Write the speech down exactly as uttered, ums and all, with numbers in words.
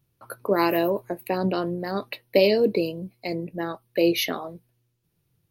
Rock grotto are found on Mount Baoding and Mount Baishan.